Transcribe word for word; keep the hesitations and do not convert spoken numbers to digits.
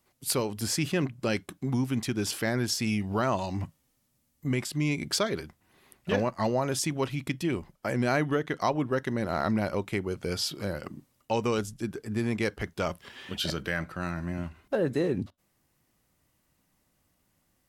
So to see him like move into this fantasy realm makes me excited. Yeah. I want I want to see what he could do. I mean, I rec- I would recommend. I'm not okay with this, uh, although it's, it, it didn't get picked up, which is a damn crime. Yeah, but it did.